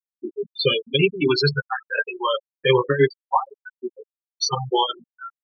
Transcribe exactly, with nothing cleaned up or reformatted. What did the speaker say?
So maybe it was just the fact that they were they were very surprised that someone